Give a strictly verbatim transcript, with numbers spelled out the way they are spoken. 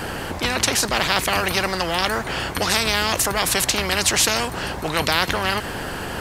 You know, it takes about a half hour to get them in the water. We'll hang out for about fifteen minutes or so. We'll go back around.